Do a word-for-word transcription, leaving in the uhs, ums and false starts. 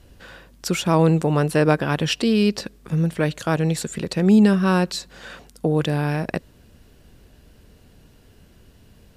zu schauen, wo man selber gerade steht, wenn man vielleicht gerade nicht so viele Termine hat oder